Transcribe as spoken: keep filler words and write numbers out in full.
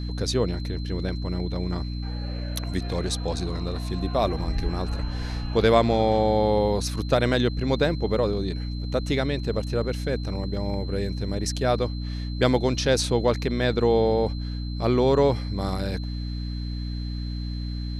occasioni, anche nel primo tempo ne ha avuta una Vittorio Esposito che è andato a fil di palo, ma anche un'altra. Potevamo sfruttare meglio il primo tempo, però devo dire, tatticamente partita perfetta, non abbiamo praticamente mai rischiato, abbiamo concesso qualche metro a loro, ma è